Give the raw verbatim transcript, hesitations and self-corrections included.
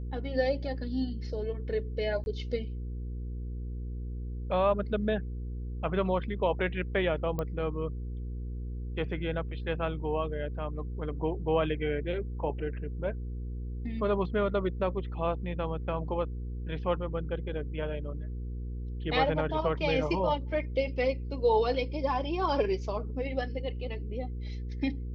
अभी गए क्या कहीं सोलो ट्रिप पे या कुछ पे? आ, मतलब मैं अभी तो मोस्टली कॉर्पोरेट ट्रिप पे ही जाता हूँ। मतलब जैसे कि है ना, पिछले साल गोवा गया था हम लोग। मतलब गो, गोवा लेके गए थे कॉर्पोरेट ट्रिप में। हम्म। मतलब उसमें मतलब इतना कुछ खास नहीं था। मतलब हमको बस रिसोर्ट में बंद करके रख दिया था इन्होंने कि बस यार है ना बताओ रिसोर्ट में ही कैसी रहो। कॉर्पोरेट ट्रिप है, एक तो गोवा लेके जा रही है और रिसोर्ट में भी बंद करके रख दिया।